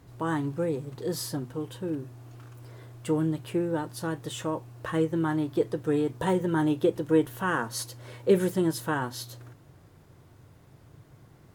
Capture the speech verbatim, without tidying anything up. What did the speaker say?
Buying bread is simple too. Join the queue outside the shop, pay the money, get the bread, pay the money, get the bread fast. Everything is fast.